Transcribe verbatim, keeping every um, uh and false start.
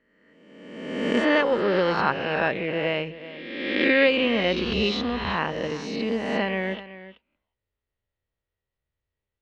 That what we're really talking about here today. Creating an educational path that is student-centered,